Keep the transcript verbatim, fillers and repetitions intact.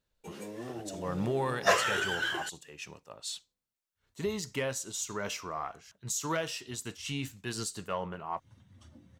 To learn more and schedule a consultation with us. Today's guest is Suresh Raj, and Suresh is the Chief Business Development Officer